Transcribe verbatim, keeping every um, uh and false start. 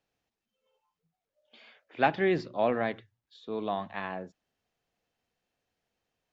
Flattery is all right so long as